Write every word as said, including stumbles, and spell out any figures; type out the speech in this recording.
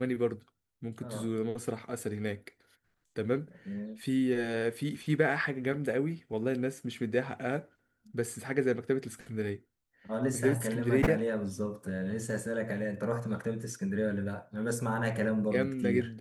ماني برضه. ممكن اه. تزور مسرح اثر هناك. تمام. ماشي. في آه، في في بقى حاجه جامده قوي والله، الناس مش مديها حقها، بس حاجه زي مكتبه الاسكندريه. اه لسه مكتبه هكلمك اسكندريه عليها بالظبط، يعني لسه هسألك عليها، انت رحت مكتبة اسكندرية ولا لا؟ انا بسمع عنها كلام برضو جامده كتير. جدا.